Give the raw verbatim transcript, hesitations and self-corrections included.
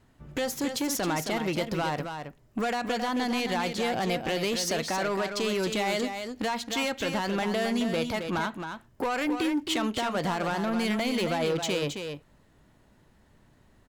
પ્રસ્તુત છે સમાચાર વિગતવાર। વડાપ્રધાન અને રાજ્ય અને પ્રદેશ સરકારો વચ્ચે યોજાયેલ રાષ્ટ્રીય પ્રધાનમંડળની બેઠકમાં ક્વોરન્ટીન ક્ષમતા વધારવાનો નિર્ણય લેવાયો છે।